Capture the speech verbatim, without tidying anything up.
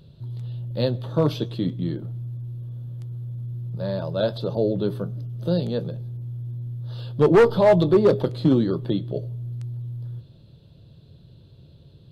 and persecute you. Now, that's a whole different thing, isn't it? But we're called to be a peculiar people.